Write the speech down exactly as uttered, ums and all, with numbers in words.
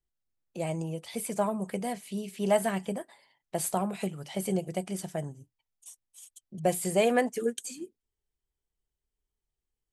يعني تحسي طعمه كده في في لذعة كده، بس طعمه حلو، تحسي انك بتاكلي سفندي. بس زي ما انت قلتي.